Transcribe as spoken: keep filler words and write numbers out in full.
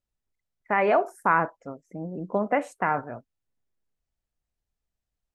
Isso aí é um fato, assim, incontestável.